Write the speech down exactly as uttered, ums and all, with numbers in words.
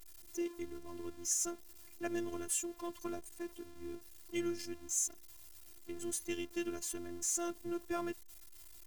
et le vendredi saint la même relation qu'entre la fête Dieu et le jeudi saint. Les austérités de la semaine sainte ne permettent